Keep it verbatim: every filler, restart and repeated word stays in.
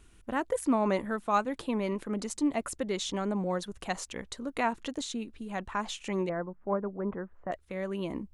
But at this moment her father came in from a distant expedition on the moors with Kester to look after the sheep he had pasturing there before the winter set fairly in.